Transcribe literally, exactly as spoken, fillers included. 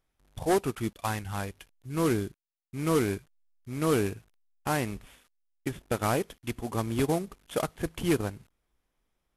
Prototypeinheit null null null eins ist bereit, die Programmierung zu akzeptieren.